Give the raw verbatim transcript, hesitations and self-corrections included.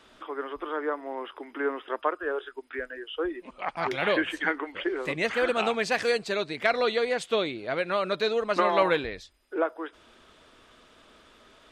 Dijo que nosotros habíamos cumplido nuestra parte y a ver si cumplían ellos hoy. Ah, claro. Sí que han cumplido. Tenías que haberle mandado un mensaje hoy a Ancelotti. Carlos, yo ya estoy. A ver, no, no te duermas no, en los laureles. La cuestión